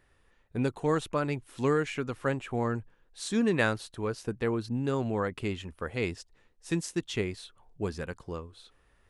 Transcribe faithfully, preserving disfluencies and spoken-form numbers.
and the corresponding flourish of the French horn soon announced to us that there was no more occasion for haste, since the chase was at a close.